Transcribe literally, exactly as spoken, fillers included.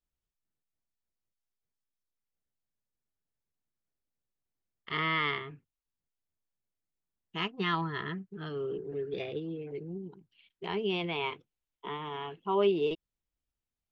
À, khác nhau hả? Ừ, vậy nói nghe nè. À, thôi vậy